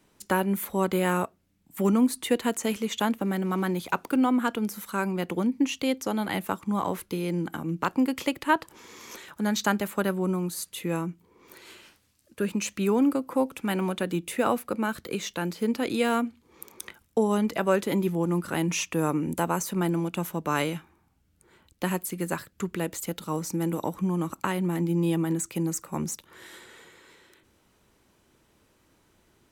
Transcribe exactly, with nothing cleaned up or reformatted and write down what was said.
dann vor der Wohnungstür tatsächlich stand, weil meine Mama nicht abgenommen hat, um zu fragen, wer drunten steht, sondern einfach nur auf den ähm, Button geklickt hat. Und dann stand er vor der Wohnungstür. Durch einen Spion geguckt, meine Mutter die Tür aufgemacht, ich stand hinter ihr und er wollte in die Wohnung reinstürmen. Da war es für meine Mutter vorbei. Da hat sie gesagt, du bleibst hier draußen, wenn du auch nur noch einmal in die Nähe meines Kindes kommst.